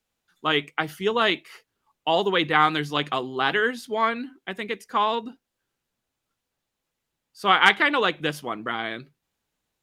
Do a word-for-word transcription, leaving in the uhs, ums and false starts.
Like, I feel like all the way down, there's like a letters one, I think it's called. So I, I kind of like this one, Brian.